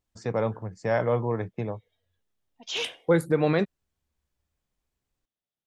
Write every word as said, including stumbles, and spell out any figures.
no sé, para un comercial o algo por el estilo. Pues de momento